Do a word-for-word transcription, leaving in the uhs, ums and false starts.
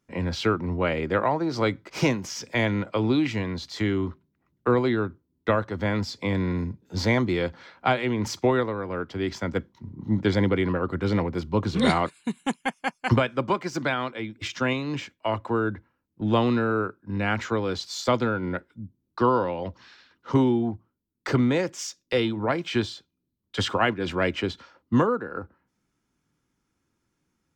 in a certain way. There are all these like hints and allusions to earlier dark events in Zambia. I mean, spoiler alert to the extent that there's anybody in America who doesn't know what this book is about. But the book is about a strange, awkward, loner, naturalist Southern girl who commits a righteous, described as righteous, murder